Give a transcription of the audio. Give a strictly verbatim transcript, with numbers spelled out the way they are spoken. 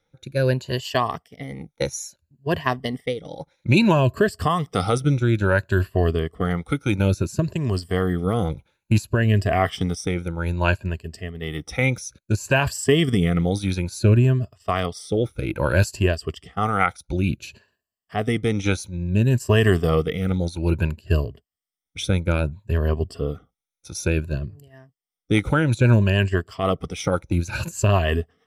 to go into shock, and this would have been fatal. Meanwhile, Chris Conk, the husbandry director for the aquarium, quickly knows that something was very wrong. He sprang into action to save the marine life in the contaminated tanks. The staff saved the animals using sodium thiosulfate, or S T S, which counteracts bleach. Had they been just minutes later, though, the animals would have been killed. Which, thank God, they were able to, to save them. Yeah. The aquarium's general manager caught up with the shark thieves outside